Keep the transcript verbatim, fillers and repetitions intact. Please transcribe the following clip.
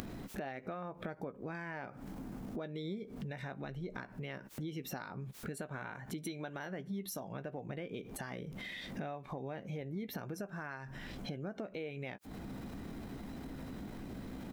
แต่ก็ปรากฏว่าวันนี้นะครับวันที่อัดเนี่ยยี่สิบสามพฤษภาจริงๆมันมาตั้งแต่ยี่สิบสองแต่ผมไม่ได้เอะใจเออผมว่าเห็นยี่สิบสามพฤษภาเห็นว่าตัวเองเนี่ย